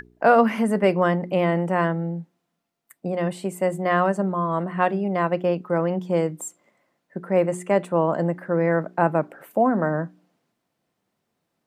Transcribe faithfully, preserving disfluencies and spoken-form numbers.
oh, is a big one. And, um, you know, she says, now as a mom, how do you navigate growing kids who crave a schedule in the career of, of a performer